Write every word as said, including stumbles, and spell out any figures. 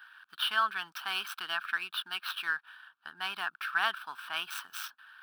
The children tasted after each mixture, but made up dreadful faces.